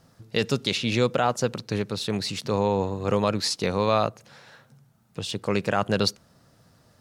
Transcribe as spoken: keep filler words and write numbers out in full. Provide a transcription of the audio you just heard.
Je to těžší, že jo, práce, protože prostě musíš toho hromadu stěhovat. Prostě kolikrát nedost...